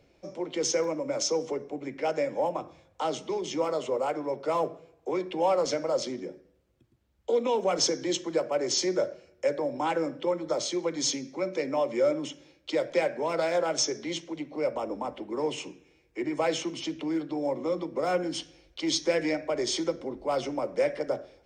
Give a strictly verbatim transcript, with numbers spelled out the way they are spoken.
Porque essa nomeação foi publicada em Roma às doze horas horário local, oito horas em Brasília. O novo arcebispo de Aparecida é Dom Mário Antônio da Silva, de cinquenta e nove anos, que até agora era arcebispo de Cuiabá, no Mato Grosso. Ele vai substituir Dom Orlando Brames, que esteve em Aparecida por quase uma década,